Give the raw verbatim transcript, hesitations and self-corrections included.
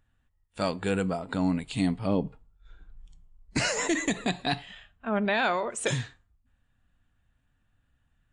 felt good about going to Camp Hope. Oh, no. So